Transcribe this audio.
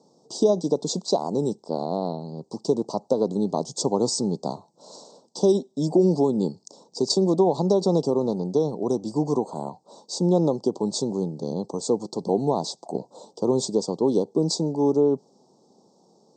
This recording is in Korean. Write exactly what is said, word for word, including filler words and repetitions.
피하기가 또 쉽지 않으니까 부케를 받다가 눈이 마주쳐 버렸습니다. 케이 이공구오님, 제 친구도 한 달 전에 결혼했는데 올해 미국으로 가요. 십 년 넘게 본 친구인데 벌써부터 너무 아쉽고 결혼식에서도 예쁜 친구를